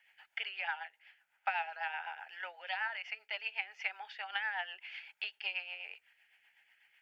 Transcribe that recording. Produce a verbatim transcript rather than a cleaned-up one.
criar para lograr esa inteligencia emocional y que